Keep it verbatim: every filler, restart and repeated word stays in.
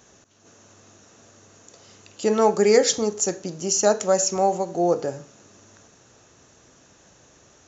кино грешница пятьдесят восьмого года